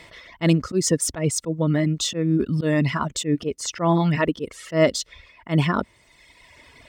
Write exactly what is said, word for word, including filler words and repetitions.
an inclusive space for women to learn how to get strong, how to get fit, and how